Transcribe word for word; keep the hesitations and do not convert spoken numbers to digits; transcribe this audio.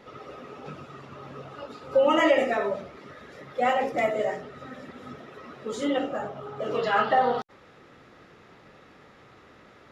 कौन है लड़का वो? क्या लगता है तेरा? कुछ नहीं लगता, तेरे को जानता है वो?